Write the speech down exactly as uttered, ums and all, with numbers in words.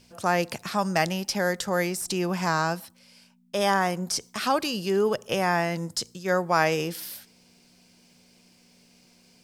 Like, how many territories do you have? And how do you and your wife